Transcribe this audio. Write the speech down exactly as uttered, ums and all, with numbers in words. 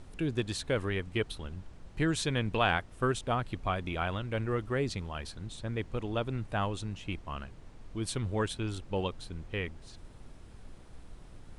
After the discovery of Gippsland, Pearson and Black first occupied the island under a grazing license, and they put eleven thousand sheep on it, with some horses, bullocks, and pigs.